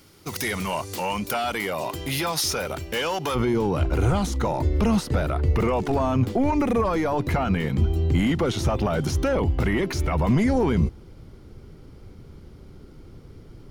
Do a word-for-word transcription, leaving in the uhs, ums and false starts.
Produktiem no Ontario, Josera, Elba Ville, Rasko, Prospera, Proplan un Royal Canin. Īpašas atlaides tev, prieks tavam mīlulim!